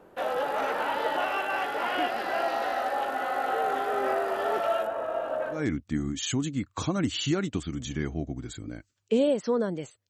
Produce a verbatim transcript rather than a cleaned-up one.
っていう正直かなりヒヤリとする事例報告ですよね。ええ、そうなんです。